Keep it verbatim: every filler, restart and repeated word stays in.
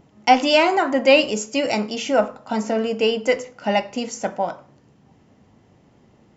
At the end of the day, it's still an issue of consolidated collective support.